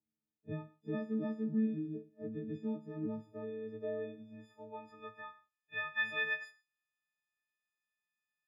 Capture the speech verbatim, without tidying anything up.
This is a very useful one to look at.